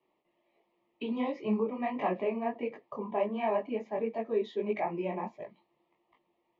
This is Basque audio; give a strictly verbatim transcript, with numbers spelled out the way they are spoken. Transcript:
Inoiz ingurumen kalteengatik konpainia bati ezarritako isunik handiena zen.